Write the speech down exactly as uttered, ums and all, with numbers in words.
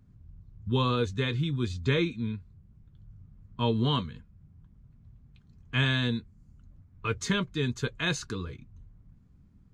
was that he was dating a woman and attempting to escalate.